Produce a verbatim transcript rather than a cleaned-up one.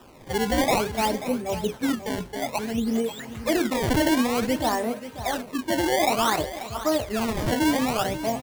ഒരുപാട് ആൾക്കാർക്ക് negative thoughts അല്ലെങ്കിൽ ഒരു നെഗറ്റീവ് ഇമേജസ് ആണ് ഇത്തരത്തിൽ വരാറ്. അപ്പോൾ ഞാൻ എപ്പോഴും തന്നെ പറയട്ടെ,